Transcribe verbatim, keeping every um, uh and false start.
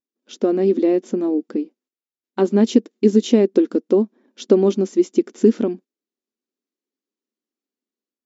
что она является наукой. А значит, изучает только то, что можно свести к цифрам.